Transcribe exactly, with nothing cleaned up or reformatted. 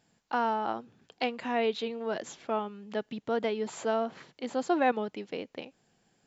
uh encouraging words from the people that you serve is also very motivating.